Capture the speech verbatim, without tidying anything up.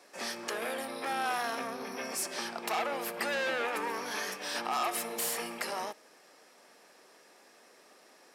thirty miles, a bottle of gold, I often think of